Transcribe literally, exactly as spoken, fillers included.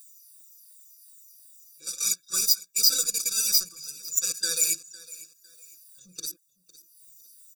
Por eso, eso es lo que te quiero dar esa entonces.